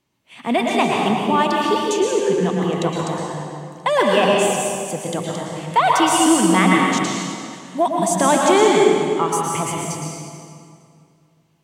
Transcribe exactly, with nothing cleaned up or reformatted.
And at length inquired if he too could not be a doctor. "Oh, yes," said the doctor, "that is soon managed." "What must I do?" asked the peasant.